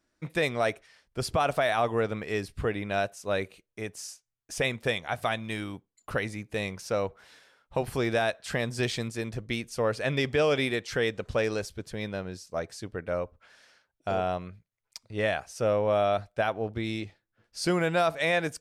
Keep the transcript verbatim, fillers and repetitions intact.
thing. Like the Spotify algorithm is pretty nuts. Like it's same thing. I find new crazy things. So hopefully that transitions into BeatSource, and the ability to trade the playlist between them is like super dope. Um, yeah. So uh, that will be soon enough, and it's